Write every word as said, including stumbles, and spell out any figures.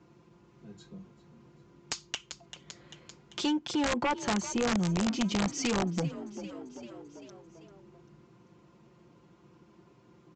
kínkín ọgọ́ta sí ọ̀nà méjìjọ sí ọgbọ̀n.